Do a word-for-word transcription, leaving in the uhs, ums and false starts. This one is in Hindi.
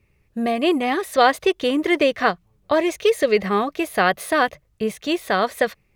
मैंने नया स्वास्थ्य केंद्र देखा और इसकी सुविधाओं के साथ साथ इसकी साफ सफाई